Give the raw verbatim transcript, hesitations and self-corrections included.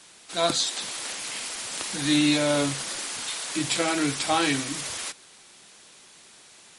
Just the uh, eternal time